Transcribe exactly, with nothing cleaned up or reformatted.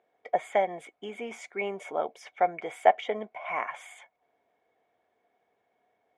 ascends easy screen slopes from Deception Pass.